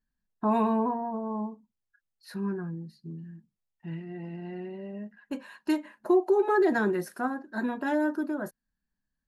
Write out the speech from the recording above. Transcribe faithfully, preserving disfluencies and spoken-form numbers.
ああ、そうなんですね。へえ。え、で、高校までなんですか？あの、大学では